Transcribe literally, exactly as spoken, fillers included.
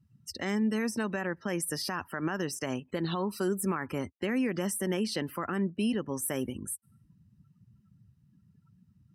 And there's no better place to shop for Mother's Day than Whole Foods Market. They're your destination for unbeatable savings.